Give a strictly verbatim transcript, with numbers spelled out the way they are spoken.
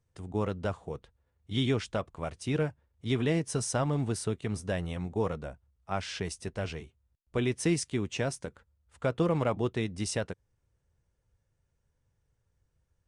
в город Дахот. Ее штаб-квартира является самым высоким зданием города, аж шесть этажей. Полицейский участок, в котором работает десяток